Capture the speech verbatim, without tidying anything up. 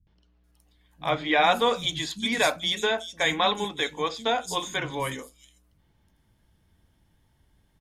Aviado iĝis pli rapida kaj malmultekosta ol fervojo.